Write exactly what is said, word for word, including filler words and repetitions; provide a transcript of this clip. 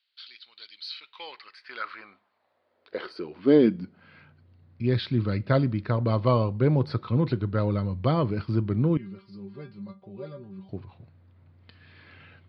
להתמודד עם ספקות, רציתי להבין איך זה עובד. יש לי והייתה לי בעיקר בעבר הרבה מאוד סקרנות לגבי העולם הבא, ואיך זה בנוי, ואיך זה עובד, ומה קורה לנו וכו' וכו'.